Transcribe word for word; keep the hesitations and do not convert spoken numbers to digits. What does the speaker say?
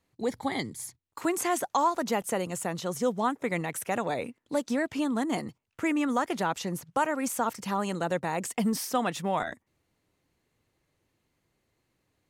with Quince. Quince has all the jet-setting essentials you'll want for your next getaway, like European linen, premium luggage options, buttery soft Italian leather bags, and so much more.